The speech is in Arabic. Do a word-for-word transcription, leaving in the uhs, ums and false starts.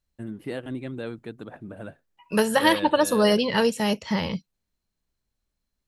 كان في اغاني جامده قوي بجد بحبها لها. بس ده احنا احنا كنا آه، صغيرين قوي ساعتها يعني.